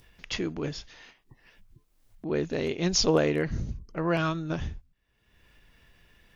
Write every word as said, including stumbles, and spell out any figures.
tube with with a insulator around the